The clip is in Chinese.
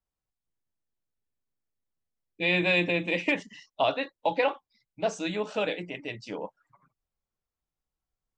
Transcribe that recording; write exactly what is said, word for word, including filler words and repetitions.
对对对对，啊，对，OK 咯。那时又喝了一点点酒，